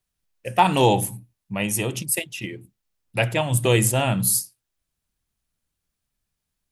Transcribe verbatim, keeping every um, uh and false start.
É, tá novo, mas eu te incentivo. Daqui a uns dois anos,